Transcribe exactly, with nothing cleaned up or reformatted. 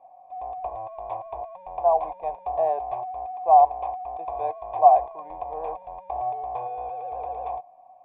Now we can add some effects like reverb